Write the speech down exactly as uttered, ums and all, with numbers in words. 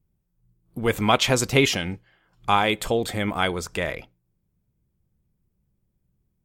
With much hesitation, I told him I was gay.